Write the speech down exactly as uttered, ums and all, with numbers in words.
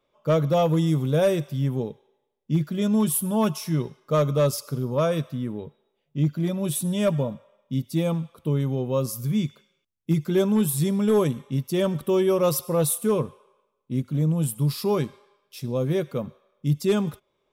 когда выявляет его, и клянусь ночью, когда скрывает его, и клянусь небом и тем, кто его воздвиг, и клянусь землей и тем, кто ее распростер, и клянусь душой, человеком и тем,